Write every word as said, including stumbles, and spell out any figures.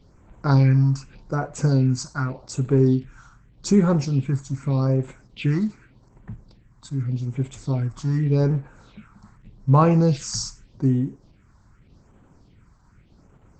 and that turns out to be two hundred fifty-five G, two hundred fifty-five G then, minus the